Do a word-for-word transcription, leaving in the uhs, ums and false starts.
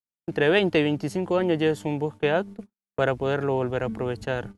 entre veinte y veinticinco años ya es un bosque apto para poderlo volver a aprovechar